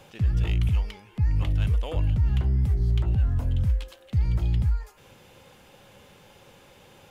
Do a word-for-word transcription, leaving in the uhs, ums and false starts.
didn't take long, long time at all.